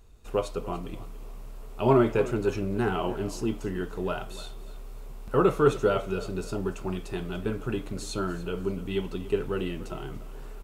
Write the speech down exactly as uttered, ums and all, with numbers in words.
thrust upon me. I want to make that transition now and sleep through your collapse. I wrote a first draft of this in December twenty ten, and I've been pretty concerned I wouldn't be able to get it ready in time.